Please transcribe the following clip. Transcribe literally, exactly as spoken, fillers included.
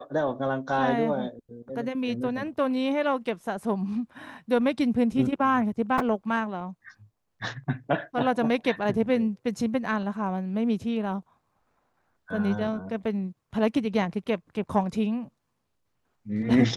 ได้ออกกำลังกาใช่ยด้วยค่ะเออได้ก็จะมีน้ำแข็งตัวนั้นตัวนี้ให้เราเก็บสะสมโดยไม่กินพื้นที่ที่บ้านค่ะที่บ้านรกมากแล้วเพราะเราจะไม่เก็บอะไรที่เป็นเป็นชิ้นเป็นอันแล้วค่ะมันไม่มีที่แล้วตอ่อนนี้จะก็าเป็นภารกิจอีกอย่างคือเก็บเก็บของทิ้ง อืม